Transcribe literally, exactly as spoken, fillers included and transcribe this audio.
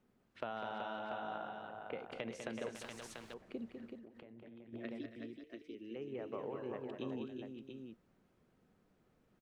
ف كان السندوتش كل كل كل وكان بيبقى في اللي بقول لك ايه